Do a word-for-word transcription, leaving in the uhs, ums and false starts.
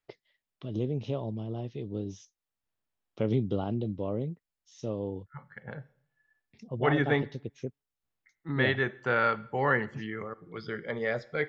But living here all my life, it was very bland and boring. So Okay. a What do while you back, I think took a trip. made Yeah. it uh, boring for you, or was there any aspect